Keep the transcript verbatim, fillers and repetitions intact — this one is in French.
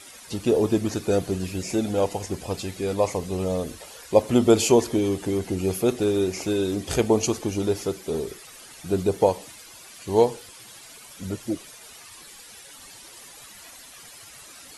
Au début, c'était un peu difficile, mais à force de pratiquer, là, ça devient la plus belle chose que, que, que j'ai faite et c'est une très bonne chose que je l'ai faite euh, dès le départ. Tu vois? Du coup,